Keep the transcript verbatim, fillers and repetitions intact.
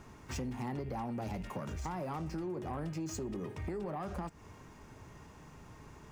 handed down by headquarters. Hi, I'm Drew with R and G Subaru. Here what our customers